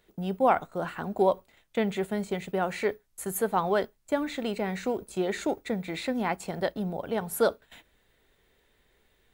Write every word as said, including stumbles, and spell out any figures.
尼泊尔和韩国。政治分析人士表示，此次访问将是栗战书结束政治生涯前的一抹亮色。